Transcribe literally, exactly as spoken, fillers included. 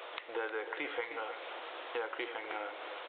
The, the cliffhanger. Yeah, cliffhanger.